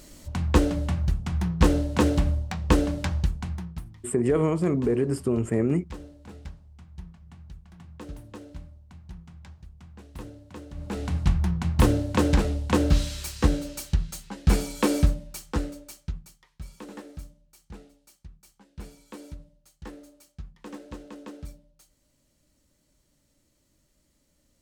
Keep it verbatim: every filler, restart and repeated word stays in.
في الجافا مثلا بالريدستون، فاهمني؟